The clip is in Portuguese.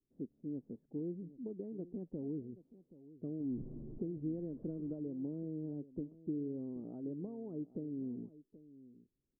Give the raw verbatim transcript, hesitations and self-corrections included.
você tinha essas coisas, e ainda tem até hoje. Então, tem dinheiro entrando da Alemanha, tem que ter uh, alemão, aí tem